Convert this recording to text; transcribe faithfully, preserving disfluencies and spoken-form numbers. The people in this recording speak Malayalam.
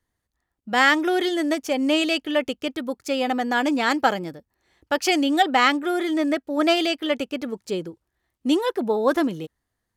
ബാംഗ്ലൂരിൽ നിന്ന് ചെന്നൈയിലേക്കുള്ള ടിക്കറ്റ് ബുക്ക് ചെയ്യണമെന്നാണ് ഞാൻ പറഞ്ഞത്, പക്ഷേ നിങ്ങൾ ബാംഗ്ലൂരിൽ നിന്ന് പൂനെയിലേക്കുള്ള ടിക്കറ്റ് ബുക്ക് ചെയ്തു. നിങ്ങൾക്ക് ബോധമില്ലേ?